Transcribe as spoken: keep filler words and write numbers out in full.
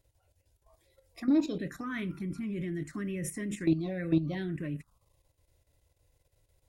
Commercial decline continued in the twentieth century, narrowing down to a